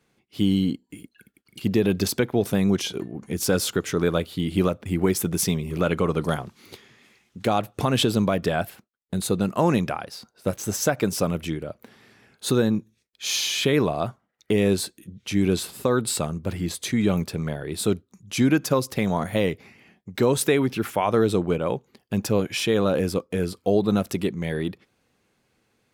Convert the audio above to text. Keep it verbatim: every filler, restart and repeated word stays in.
he he did a despicable thing, which it says scripturally, like he he let he wasted the semen, he let it go to the ground. God punishes him by death, and so then Onan dies. So that's the second son of Judah. So then Shelah is Judah's third son, but he's too young to marry. So Judah tells Tamar, hey, go stay with your father as a widow until Shelah is is old enough to get married.